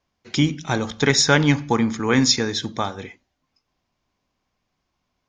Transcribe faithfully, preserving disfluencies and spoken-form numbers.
Esquí a los tres años por influencia de su padre.